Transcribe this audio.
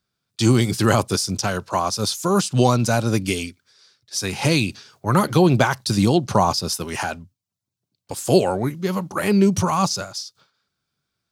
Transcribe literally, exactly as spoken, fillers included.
doing throughout this entire process. First ones out of the gate to say, hey, we're not going back to the old process that we had before. We have a brand new process.